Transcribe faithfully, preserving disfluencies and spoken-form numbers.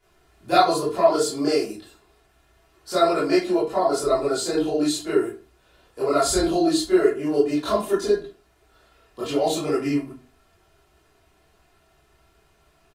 That was the promise made. So I'm going to make you a promise that I'm going to send Holy Spirit. And when I send Holy Spirit, you will be comforted, but you're also going to be